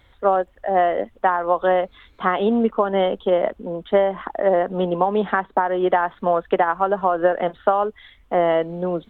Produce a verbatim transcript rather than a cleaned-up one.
راز در واقع تعیین میکنه که چه مینیمومی هست برای دستمزد که در حال حاضر امسال